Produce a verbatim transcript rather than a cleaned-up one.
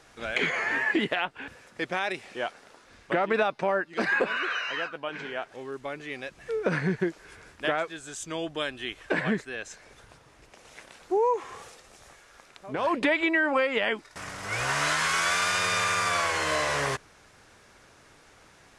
Yeah. Hey, Patty. Yeah. Bungee. Grab me that part. You got the bungee? I got the bungee, yeah. Oh, we're bungeeing it. Next Grab. is the snow bungee. Watch this. Woo. Okay. No digging your way out.